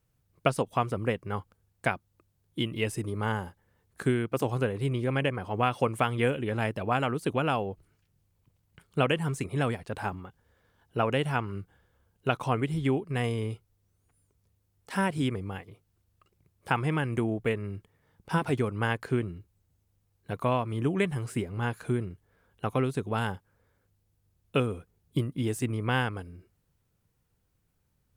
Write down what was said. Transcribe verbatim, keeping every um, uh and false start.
ประสบความสำเร็จเนาะกับ In-Ear Cinema คือประสบความสำเร็จที่นี้ก็ไม่ได้หมายความว่าคนฟังเยอะหรืออะไรแต่ว่าเรารู้สึกว่าเราเราได้ทำสิ่งที่เราอยากจะทำอ่ะเราได้ทำละครวิทยุในท่าทีใหม่ๆทำให้มันดูเป็นภาพยนตร์มากขึ้นแล้วก็มีลูกเล่นทางเสียงมากขึ้นเราก็รู้สึกว่าเออ In-Ear Cinema มัน